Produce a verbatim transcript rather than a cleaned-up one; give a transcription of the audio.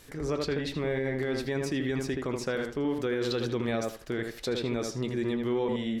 Zaczęliśmy grać więcej i więcej koncertów, dojeżdżać do miast, w których wcześniej nas nigdy nie było i